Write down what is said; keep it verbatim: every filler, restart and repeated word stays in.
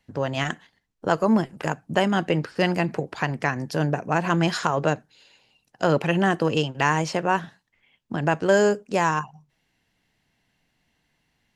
ตัวเนี้ยเราก็เหมือนกับได้มาเป็นเพื่อนกันผูกพันกันจนแบบว่าทำให้เขาแบบเออพัฒนาตัวเองได้ใช่ปะเหมือนแบบเลิกยา